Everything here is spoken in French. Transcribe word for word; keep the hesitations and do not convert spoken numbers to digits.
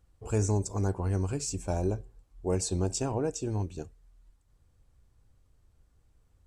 Présente un aquarium récifal où elle se maintient relativement bien.